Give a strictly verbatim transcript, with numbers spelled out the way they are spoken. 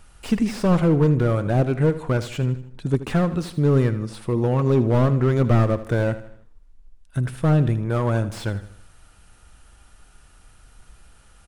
Kitty sought her window and added her question to the countless millions forlornly wandering about up there, and finding no answer.